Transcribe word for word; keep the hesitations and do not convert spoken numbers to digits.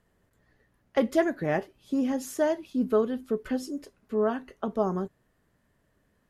A Democrat, he has said he voted for President Barack Obama.